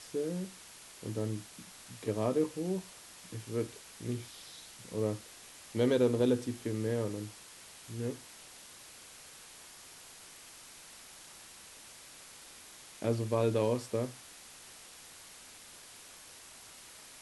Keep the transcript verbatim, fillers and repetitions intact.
und dann gerade hoch. Ich würde nicht, oder wäre mir dann relativ viel mehr und dann, ja. Also Val d'Aosta.